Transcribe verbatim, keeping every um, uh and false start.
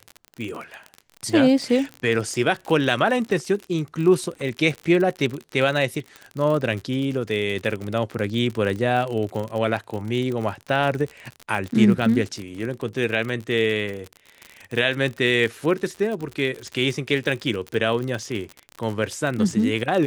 piola. ¿ya? Sí, sí. Pero si vas con la mala intención, incluso el que es piola te, te van a decir, no, tranquilo, te, te recomendamos por aquí, por allá, o, con, o hablas conmigo más tarde. Al tiro cambia Ujú. el chiví. Yo lo encontré realmente, realmente fuerte ese tema porque es que dicen que es tranquilo, pero aún así, conversando, se Ujú. llega a algo